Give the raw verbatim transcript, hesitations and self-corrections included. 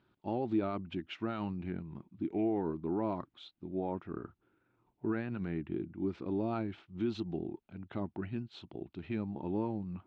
All the objects round him, the ore, the rocks, the water, were animated with a life visible and comprehensible to him alone.